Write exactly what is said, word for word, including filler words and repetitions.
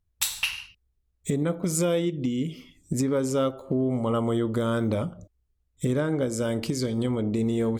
Ennaku za Yidi ziba za kuwummula mu Uganda era nga za nkizo nnyo mu ddiini y'Obusiiramu.